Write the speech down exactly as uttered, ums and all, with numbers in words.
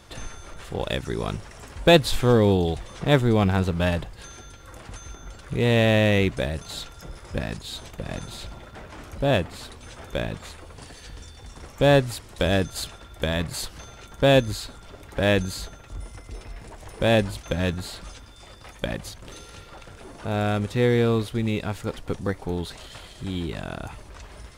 for everyone. Beds for all. Everyone has a bed. Yay, beds. Beds, beds. Beds, beds. Beds, beds, beds. Beds, beds. Beds, beds, beds. Uh, materials, we need... I forgot to put brick walls here.